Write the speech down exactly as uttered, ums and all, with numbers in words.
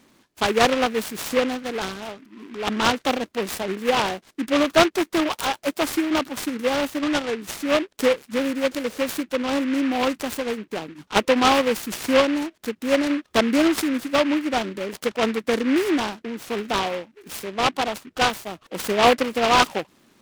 fallaron las decisiones de las la más altas responsabilidades. Y por lo tanto, esto, esto ha sido una posibilidad de hacer una revisión que yo diría que el ejército no es el mismo hoy que hace veinte años. Ha tomado decisiones que tienen también un significado muy grande, el que cuando termina un soldado y se va para su casa o se va a otro trabajo,